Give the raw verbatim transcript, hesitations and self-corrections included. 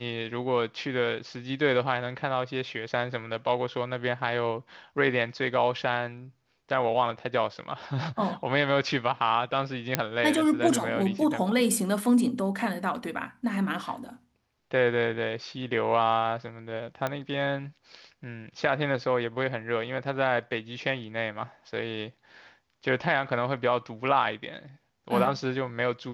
你如果去的时机对的话，还能看到一些雪山什么的，包括说那边还有瑞典最高山，但我忘了它叫什么。哦，我们也没有去把它，当时已经很累了，那就是实在是没有不同力气再跑。不同类型的风景都看得到，对吧？那还蛮好的。对对对，溪流啊什么的，它那边，嗯，夏天的时候也不会很热，因为它在北极圈以内嘛，所以就是太阳可能会比较毒辣一点。我当嗯。时就没有注